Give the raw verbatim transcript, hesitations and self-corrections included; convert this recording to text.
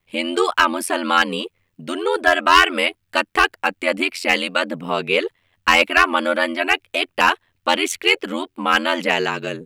हिन्दू आ मुसलमानी दुनू दरबारमे कत्थक अत्यधिक शैलीबद्ध भऽ गेल आ एकरा मनोरञ्जनक एकटा परिष्कृत रूप मानल जाय लागल।